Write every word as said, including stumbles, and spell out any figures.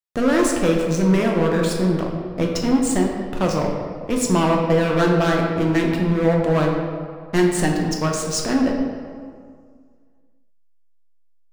The last case is a mail-order swindle, a ten-cent puzzle, a small affair run by a nineteen-year-old boy, and sentence was suspended.